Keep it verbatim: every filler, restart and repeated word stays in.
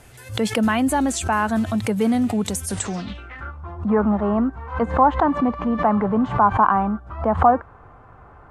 durch gemeinsames Sparen und Gewinnen Gutes zu tun. Jürgen Rehm ist Vorstandsmitglied beim Gewinnsparverein der Volk